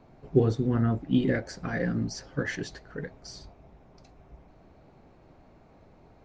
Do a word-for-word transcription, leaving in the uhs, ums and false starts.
was one of E X I M's harshest critics.